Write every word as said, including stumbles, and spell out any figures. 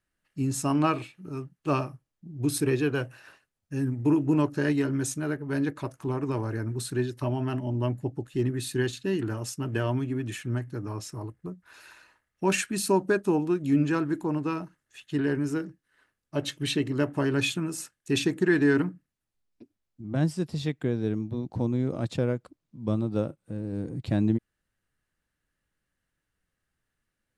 insanlar da bu sürece de yani bu, bu noktaya gelmesine de bence katkıları da var. Yani bu süreci tamamen ondan kopuk yeni bir süreç değil de aslında devamı gibi düşünmek de daha sağlıklı. Hoş bir sohbet oldu. Güncel bir konuda fikirlerinizi açık bir şekilde paylaştınız. Teşekkür ediyorum. Ben size teşekkür ederim. Bu konuyu açarak bana da e, kendimi